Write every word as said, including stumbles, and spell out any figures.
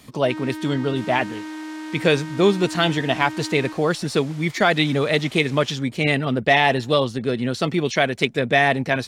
look like when it's doing really badly, because those are the times you're going to have to stay the course. And so we've tried to, you know, educate as much as we can on the bad as well as the good. You know, some people try to take the bad and kind of